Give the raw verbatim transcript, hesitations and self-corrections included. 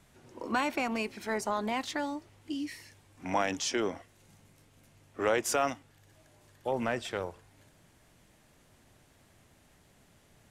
My family prefers all natural beef. Mine too. Right, son? All natural.